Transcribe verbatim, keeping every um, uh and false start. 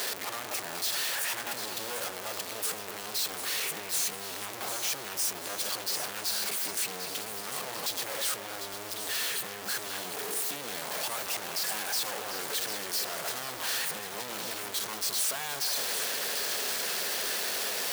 podcast. Happy to do it. I would love to hear from you guys. So if you have a question, that's the best place to ask. If you do not want to text for whatever reason, you can email podcast at saltwater experience dot com, and we'll get your responses fast.